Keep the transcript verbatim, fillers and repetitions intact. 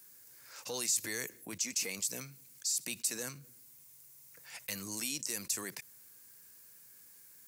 Holy Spirit, would you change them, speak to them, and lead them to repent?